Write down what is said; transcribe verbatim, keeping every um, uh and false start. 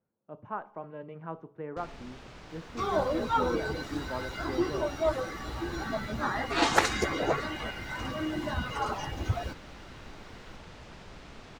Apart from learning how to play rugby, the students also get to do volunteer work.